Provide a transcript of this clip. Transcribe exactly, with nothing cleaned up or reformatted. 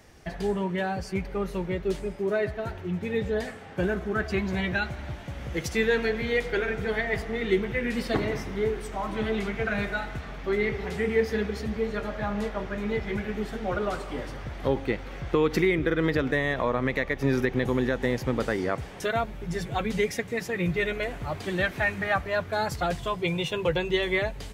Dashboard हो गया, seat covers हो गए, तो इसमें पूरा इसका इंटीरियर जो है कलर पूरा चेंज रहेगा। एक्सटीरियर में भी ये कलर जो है इसमें लिमिटेड एडिशन है, ये स्टॉक जो है लिमिटेड रहेगा। तो ये हंड्रेड ईयर सेलिब्रेशन की जगह पे हमने कंपनी ने एक लिमिटेड एडिशन मॉडल लॉन्च किया है सर। ओके, तो चलिए इंटीरियर में चलते हैं और हमें क्या क्या चेंजेस देखने को मिल जाते हैं इसमें, बताइए आप। सर आप जिस अभी देख सकते हैं सर, इंटीरियर में आपके लेफ्ट हैंड पे यहाँ पे आपका स्टार्ट स्टॉप इग्निशन बटन दिया गया है।